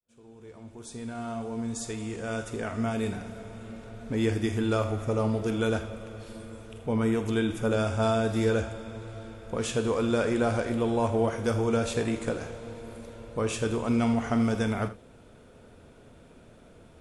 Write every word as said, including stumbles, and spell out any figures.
شرور أنفسنا ومن سيئات أعمالنا، من يهده الله فلا مضل له ومن يضلل فلا هادي له، وأشهد أن لا إله إلا الله وحده لا شريك له، وأشهد أن محمدًا عبده